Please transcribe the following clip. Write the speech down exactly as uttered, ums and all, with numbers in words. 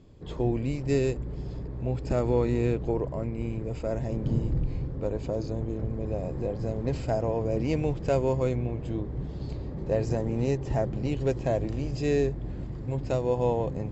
تولید محتوای قرآنی و فرهنگی برای فضای بین‌الملل، در زمینه فراوری محتواهای موجود، در زمینه تبلیغ و ترویج محتواها